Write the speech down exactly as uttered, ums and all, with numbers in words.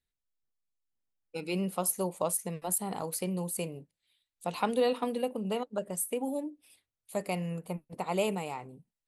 ما بين فصل وفصل مثلا او سن وسن. فالحمد لله الحمد لله كنت دايما بكسبهم. فكان كانت علامة يعني.